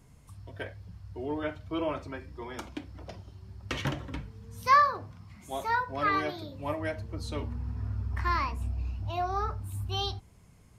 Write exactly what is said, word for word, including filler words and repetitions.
Okay, but what do we have to put on it to make it go in? Soap! Why, soap why, do we have to, why do we have to put soap? Because it won't stink.